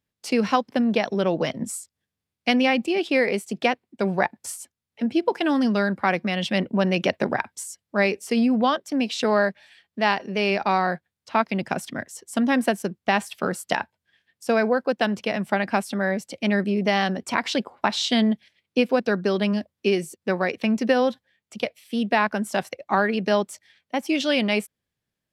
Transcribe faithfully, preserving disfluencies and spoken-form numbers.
to help them get little wins. And the idea here is to get the reps. And people can only learn product management when they get the reps, right? So you want to make sure that they are talking to customers. Sometimes that's the best first step. So I work with them to get in front of customers, to interview them, to actually question if what they're building is the right thing to build, to get feedback on stuff they already built. That's usually a nice